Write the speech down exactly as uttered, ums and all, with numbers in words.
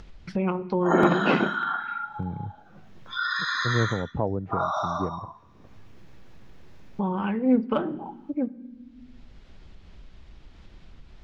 非常多的人去。嗯，那你有什么泡温泉的经验吗？哇，日本，日